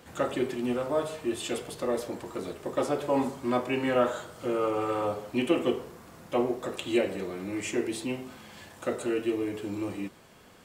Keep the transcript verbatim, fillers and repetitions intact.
Как ее тренировать, я сейчас постараюсь вам показать. Показать вам на примерах э, не только того, как я делаю, но еще объясню, как делают и многие.